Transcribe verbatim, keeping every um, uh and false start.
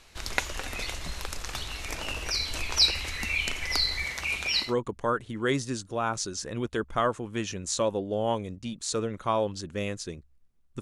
Broke apart, he raised his glasses and with their powerful vision saw the long and deep southern columns advancing. The